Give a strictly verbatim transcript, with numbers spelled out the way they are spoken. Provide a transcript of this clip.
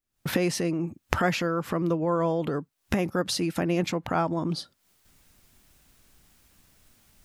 facing pressure from the world or bankruptcy, financial problems.